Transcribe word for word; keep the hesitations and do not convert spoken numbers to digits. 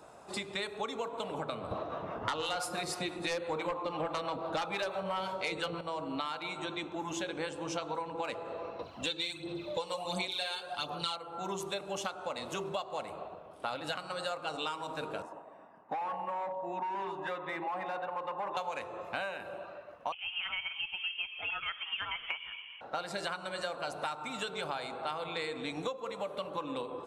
সৃষ্টিতে পরিবর্তন ঘটানো, আল্লাহ সৃষ্টির যে পরিবর্তন ঘটানো কাবিরা গুনাহ। এই জন্য নারী যদি পুরুষের বেশভূষা গ্রহণ করে, যদি কোনো মহিলা আপনার পুরুষদের পোশাক পরে, জুব্বা পরে, তাহলে জাহান্নামে যাওয়ার কাজ, লানতের কাজ। কোন পুরুষ যদি মহিলাদের মতো বোরকা পরে, হ্যাঁ, তাহলে সে জাহান্নামে যাওয়ার কাজ। তাতেই যদি হয় তাহলে লিঙ্গ পরিবর্তন করলো।